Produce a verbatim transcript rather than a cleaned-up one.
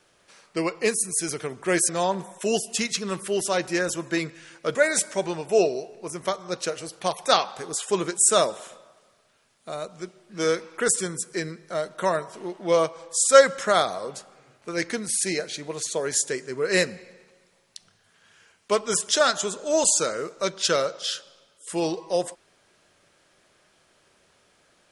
There were instances of kind of grossing on, false teaching and false ideas were being... The greatest problem of all was, in fact, that the church was puffed up. It was full of itself. Uh, the, the Christians in uh, Corinth w- were so proud that they couldn't see actually what a sorry state they were in. But this church was also a church full of